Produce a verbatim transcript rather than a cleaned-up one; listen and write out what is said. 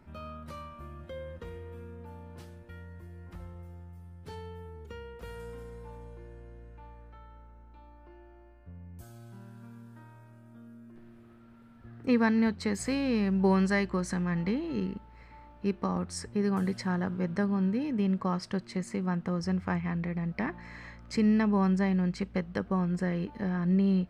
ఇవన్నీ వచ్చేసి బోన్సాయి కోసం అండి ఈ పాట్స్. ఇదిగోండి చాలా పెద్దగా ఉంది. దీని కాస్ట్ వచ్చేసి వన్ థౌజండ్ ఫైవ్ హండ్రెడ్ అంట. చిన్న బోన్సాయి నుంచి పెద్ద బోన్సాయి అన్నీ